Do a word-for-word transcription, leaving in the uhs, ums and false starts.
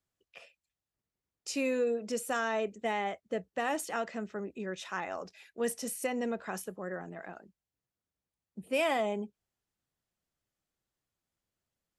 to decide that the best outcome for your child was to send them across the border on their own. Then